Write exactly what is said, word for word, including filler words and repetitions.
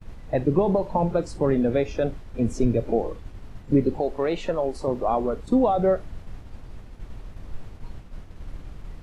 at the Global Complex for Innovation in Singapore, with the cooperation also of our two other